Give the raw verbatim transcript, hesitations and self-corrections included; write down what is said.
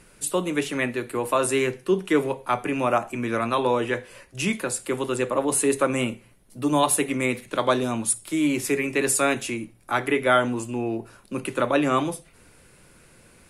todo investimento que eu vou fazer, tudo que eu vou aprimorar e melhorar na loja, dicas que eu vou trazer para vocês também do nosso segmento que trabalhamos, que seria interessante agregarmos no, no que trabalhamos.